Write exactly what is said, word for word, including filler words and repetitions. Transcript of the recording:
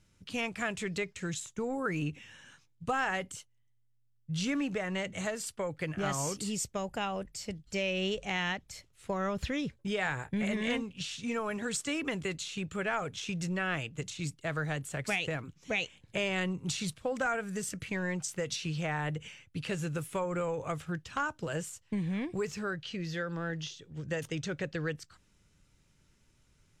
can't contradict her story, but Jimmy Bennett has spoken yes, out. He spoke out today at four oh three. Yeah. Mm-hmm. And, and she, you know, in her statement that she put out, she denied that she's ever had sex right, with him. Right. And she's pulled out of this appearance that she had because of the photo of her topless mm-hmm. with her accuser emerged that they took at the Ritz